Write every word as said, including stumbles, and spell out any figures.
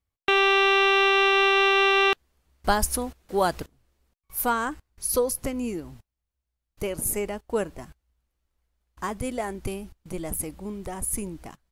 Paso cuatro. Fa sostenido. Tercera cuerda. Adelante de la segunda cinta.